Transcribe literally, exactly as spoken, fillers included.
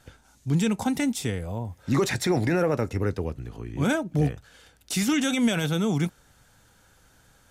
문제는 콘텐츠예요. 이거 자체가 우리나라가 다 개발했다고 하던데 거의. 왜? 뭐 네. 기술적인 면에서는 우리